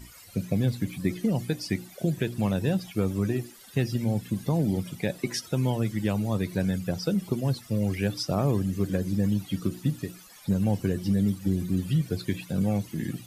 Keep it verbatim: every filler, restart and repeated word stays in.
je comprends bien ce que tu décris. En fait, c'est complètement l'inverse. Tu vas voler quasiment tout le temps, ou en tout cas extrêmement régulièrement avec la même personne. Comment est-ce qu'on gère ça au niveau de la dynamique du cockpit et finalement un peu la dynamique de, de vie, parce que finalement tu